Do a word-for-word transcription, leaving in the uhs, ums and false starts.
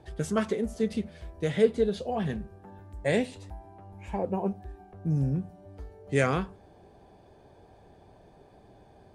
Das macht er instinktiv. Der hält dir das Ohr hin. Echt? Schaut nach unten. Mhm. Ja.